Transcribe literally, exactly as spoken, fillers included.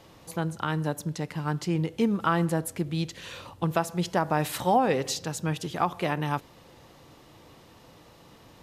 Auslandseinsatz mit der Quarantäne im Einsatzgebiet. Und was mich dabei freut, das möchte ich auch gerne hervorheben.